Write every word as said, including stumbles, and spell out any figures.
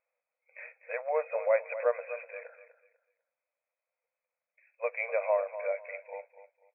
There were some white supremacists there, looking to harm black people.